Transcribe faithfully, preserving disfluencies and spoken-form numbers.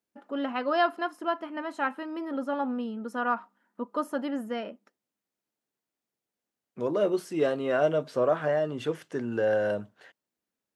كل حاجة، وهي في نفس الوقت إحنا مش عارفين مين اللي ظلم مين بصراحة، في القصة دي بالذات. والله بُصّي، يعني أنا بصراحة يعني شُفت ال